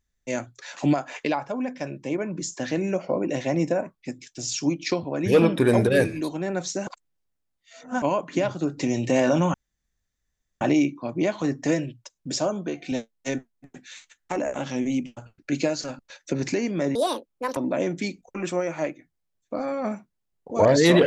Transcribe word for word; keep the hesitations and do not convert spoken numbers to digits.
يا هم العتاوله كان تقريبا بيستغلوا حوار الاغاني ده ك- كتسويت شهره غير ليهم او الترندات. الاغنيه نفسها. اه بياخدوا الترندات، انا عليك، هو بياخد الترند بسواء بكلاب، حلقه غريبه، بكذا، فبتلاقي مليان مطلعين فيه كل شويه حاجه. ف واحد وهي دي